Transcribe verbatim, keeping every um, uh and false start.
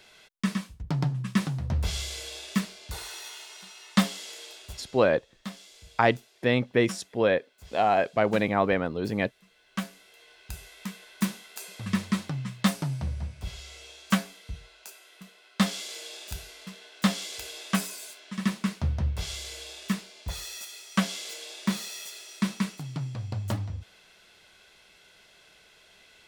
Split. I think they split uh, by winning Alabama and losing it.